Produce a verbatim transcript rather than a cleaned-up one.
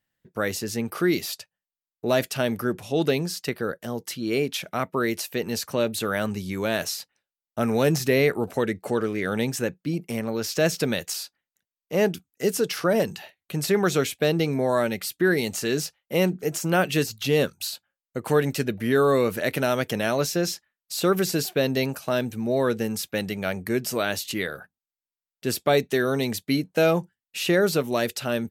prices increased. Lifetime Group Holdings, ticker L T H, operates fitness clubs around the U S. On Wednesday, it reported quarterly earnings that beat analyst estimates. And it's a trend. Consumers are spending more on experiences, and it's not just gyms. According to the Bureau of Economic Analysis, services spending climbed more than spending on goods last year. Despite their earnings beat, though, shares of Lifetime